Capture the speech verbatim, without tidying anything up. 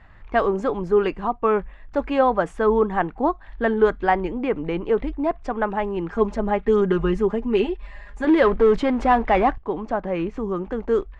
Theo ứng dụng du lịch Hopper, Tokyo và Seoul, Hàn Quốc lần lượt là những điểm đến yêu thích nhất trong năm hai nghìn không trăm hai mươi tư đối với du khách Mỹ. Dữ liệu từ chuyên trang Kayak cũng cho thấy xu hướng tương tự.